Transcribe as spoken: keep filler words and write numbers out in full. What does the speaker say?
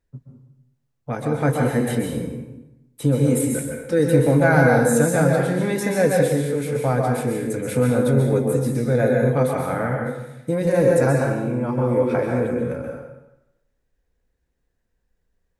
哇，这个话题还挺挺有意思的，对，挺宏大的。想想，就是因为现在其实说实话，就是怎么说呢，就是我自己对未来的规划反而，因为现在有家庭，然后有孩子什么的，